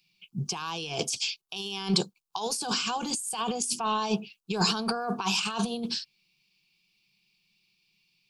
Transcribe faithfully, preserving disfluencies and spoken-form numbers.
diet, and also how to satisfy your hunger by having